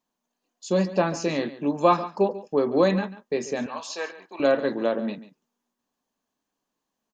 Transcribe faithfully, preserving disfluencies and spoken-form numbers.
Su estancia en el club vasco fue buena pese a no ser titular regularmente.